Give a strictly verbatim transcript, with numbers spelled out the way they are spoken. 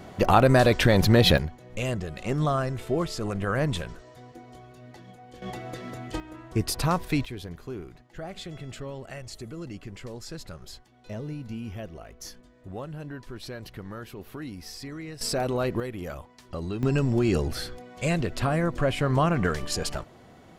the automatic transmission, and an inline four-cylinder engine. Its top features include traction control and stability control systems, L E D headlights, one hundred percent commercial-free Sirius satellite radio, aluminum wheels, and a tire pressure monitoring system.